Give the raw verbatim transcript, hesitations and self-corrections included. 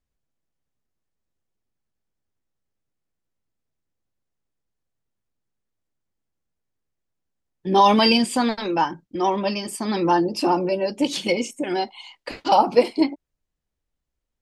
Normal insanım ben. Normal insanım ben. Lütfen beni ötekileştirme. Kahve.